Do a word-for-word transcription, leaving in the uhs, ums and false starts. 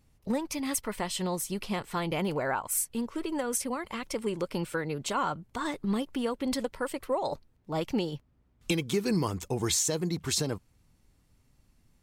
LinkedIn has professionals you can't find anywhere else, including those who aren't actively looking for a new job, but might be open to the perfect role, like me. In a given month, over seventy percent of